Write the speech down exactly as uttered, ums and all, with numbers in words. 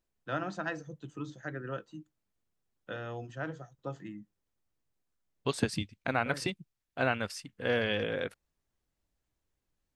لو انا مثلا عايز احط الفلوس في حاجه دلوقتي، آه ومش عارف احطها في ايه. بص يا سيدي، انا عن طيب. نفسي انا عن نفسي آه